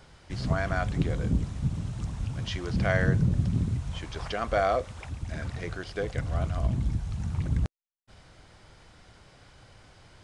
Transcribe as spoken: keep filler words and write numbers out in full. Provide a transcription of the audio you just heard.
He swam out to get it. When she was tired, she would just jump out and take her stick and run home.